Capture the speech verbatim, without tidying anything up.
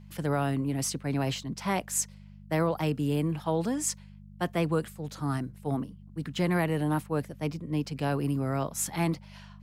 for their own, you know, superannuation and tax. They're all A B N holders, but they worked full-time for me. We generated enough work that they didn't need to go anywhere else. And